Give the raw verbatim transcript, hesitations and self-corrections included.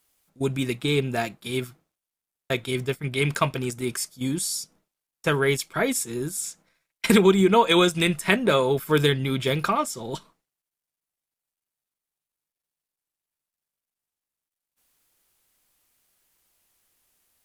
would be the game that gave that gave different game companies the excuse to raise prices. And what do you know? It was Nintendo for their new gen console.